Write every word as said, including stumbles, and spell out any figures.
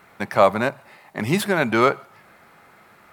the covenant, and he's going to do it